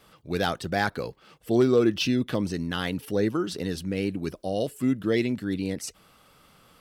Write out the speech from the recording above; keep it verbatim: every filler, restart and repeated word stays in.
without tobacco. Fully Loaded Chew comes in nine flavors and is made with all food-grade ingredients